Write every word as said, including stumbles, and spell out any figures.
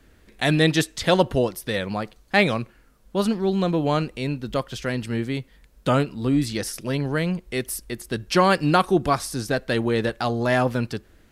and then just teleports there. I'm like, hang on, wasn't rule number one in the Doctor Strange movie, don't lose your sling ring? It's it's the giant knuckle busters that they wear that allow them to